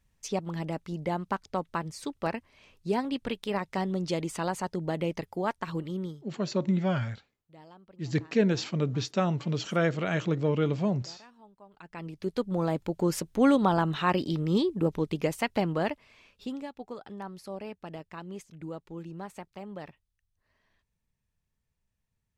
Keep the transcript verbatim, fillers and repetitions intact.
siap menghadapi dampak topan super yang diperkirakan menjadi salah satu badai terkuat tahun ini. Of was dat niet waar? Is de kennis van het bestaan van de schrijver eigenlijk wel relevant? Hongkong akan ditutup mulai pukul sepuluh malam hari ini, dua puluh tiga September, hingga pukul enam sore pada Kamis dua puluh lima September.